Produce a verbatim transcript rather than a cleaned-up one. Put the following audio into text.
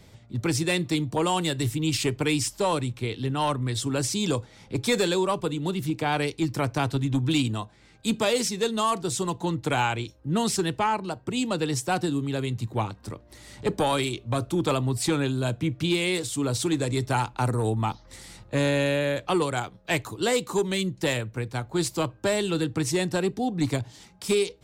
Il presidente in Polonia definisce preistoriche le norme sull'asilo e chiede all'Europa di modificare il Trattato di Dublino. I paesi del nord sono contrari, non se ne parla prima dell'estate duemilaventiquattro. E poi battuta la mozione del P P E sulla solidarietà a Roma. Eh, allora, ecco, lei come interpreta questo appello del Presidente della Repubblica che